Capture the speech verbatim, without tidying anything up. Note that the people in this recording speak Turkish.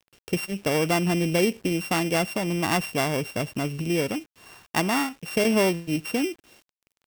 kesinlikle oradan hani laik bir insan gelse onunla asla hoşlaşmaz biliyorum. Ama şey olduğu için